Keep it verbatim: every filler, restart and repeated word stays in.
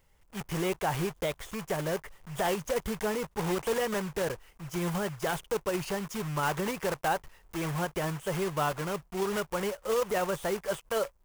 इथले काही टॅक्सी चालक जायच्या ठिकाणी पोहोचल्यानंतर जेव्हा जास्त पैशांची मागणी करतात तेव्हा त्यांचं हे वागणं पूर्णपणे अव्यावसायिक असतं.